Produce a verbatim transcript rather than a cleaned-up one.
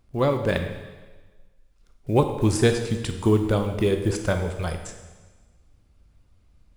Well then, what possessed you to go down there this time of night?